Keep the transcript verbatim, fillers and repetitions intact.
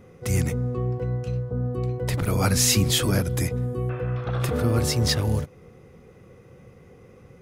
tiene de probar sin suerte, de probar sin sabor.